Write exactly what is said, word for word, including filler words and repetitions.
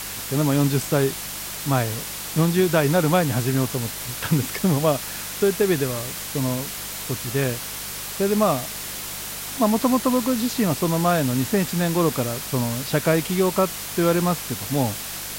でね、まあ、よんじゅっさいまえよんじゅう代になる前に始めようと思ってたんですけども、まあ、そういった意味ではその時で、それでまあもともと僕自身はその前のにせんいちねん頃からその社会起業家と言われますけども、